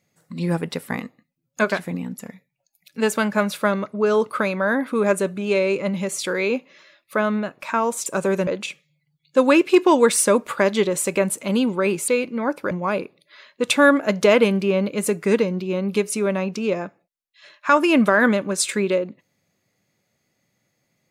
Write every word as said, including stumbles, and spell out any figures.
you have a different, okay. different answer. This one comes from Will Kramer, who has a B A in history from Cal other than Ridge. The way people were so prejudiced against any race stayed North and white. The term a dead Indian is a good Indian gives you an idea. How the environment was treated.